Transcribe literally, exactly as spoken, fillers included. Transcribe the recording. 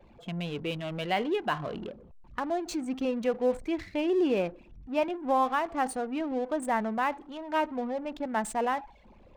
که می بین‌المللی بهاییه. اما این چیزی که اینجا گفتی خیلیه، یعنی واقعا تساوی حقوق زن و مرد اینقدر مهمه که مثلا